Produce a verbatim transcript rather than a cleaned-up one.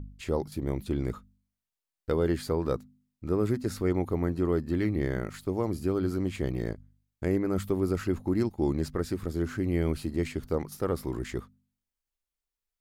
— чал Семен Тельных. «Товарищ солдат, доложите своему командиру отделения, что вам сделали замечание, а именно, что вы зашли в курилку, не спросив разрешения у сидящих там старослужащих».